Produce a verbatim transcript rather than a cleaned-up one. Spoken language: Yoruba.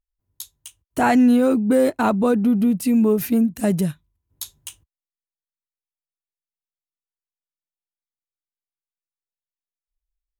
Ta ni ó gbé abọ́ dúdú tí mo fi ń tajà?